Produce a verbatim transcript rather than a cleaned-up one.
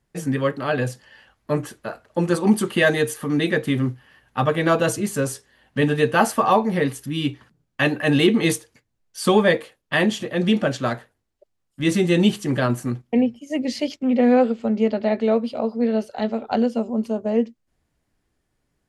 die wollten alles. Und äh, um das umzukehren jetzt vom Negativen, aber genau das ist es. Wenn du dir das vor Augen hältst, wie ein, ein Leben ist, so weg, ein, Schn- ein Wimpernschlag. Wir sind ja nichts im Ganzen. Wenn ich diese Geschichten wieder höre von dir, da, da glaube ich auch wieder, dass einfach alles auf unserer Welt